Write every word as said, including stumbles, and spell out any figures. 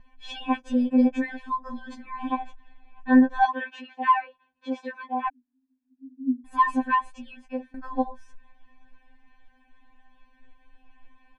She had taken a dreadful clue to her head, and the poplar tree fairy, just over there. Sassafras tea is good for colds.